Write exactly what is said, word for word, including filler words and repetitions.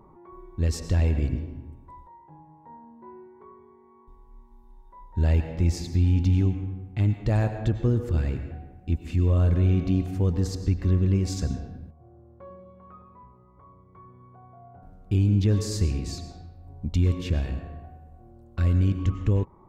Let's dive in. Like this video and tap triple five if you are ready for this big revelation. Angel says, "Dear child, I need to talk